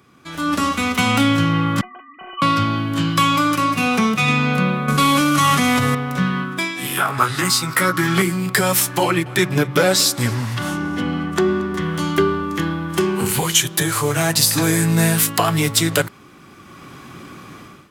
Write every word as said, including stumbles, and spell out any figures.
Я малесенька білинка в полі під небеснім, в очі тихо радість лине, в пам'яті так